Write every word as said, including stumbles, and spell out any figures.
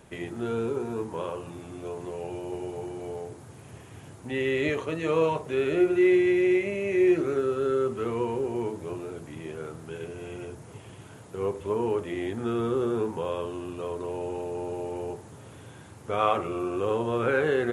말로노 니흐녀 데리르 벽을 비엠에 덮어디는 말로노 발로헤레